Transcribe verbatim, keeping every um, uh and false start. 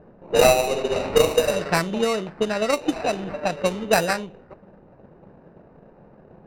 En cambio, el senador oficialista Tom Galán